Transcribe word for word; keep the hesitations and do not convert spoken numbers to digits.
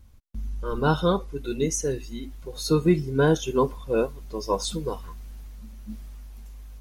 Un marin peut donner sa vie pour sauver l'image de l'empereur dans un sous-marin.